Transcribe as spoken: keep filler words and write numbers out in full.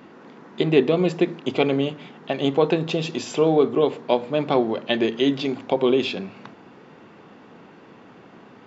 in the domestic economy, an important change is slower growth of manpower and the ageing population.